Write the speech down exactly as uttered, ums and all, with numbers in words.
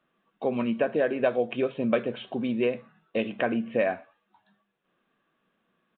Komunitateari dagokio zenbait eskubide egikaritzea.